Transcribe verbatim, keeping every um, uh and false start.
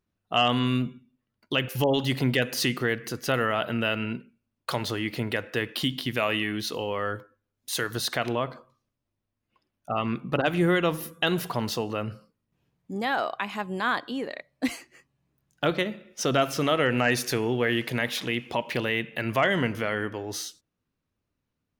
Um, like Vault, you can get secret, et cetera, and then Consul, you can get the key key values or service catalog. Um, but have you heard of Env Consul then? No, I have not either. Okay, so that's another nice tool where you can actually populate environment variables.